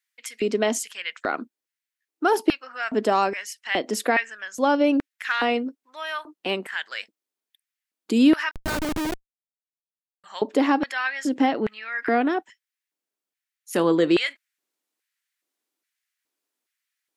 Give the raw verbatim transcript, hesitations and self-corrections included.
to be domesticated from. Most people who have a dog as a pet describe them as loving, kind, loyal, and cuddly. Do you have a dog? Do you hope to have a dog as a pet when you are grown up? So Olivia,